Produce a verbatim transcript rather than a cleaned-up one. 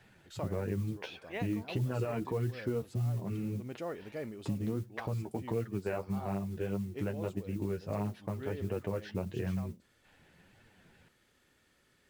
über eben die Kinder da Gold schürfen und die null Tonnen Goldreserven haben, während Länder wie die U S A, Frankreich oder Deutschland eben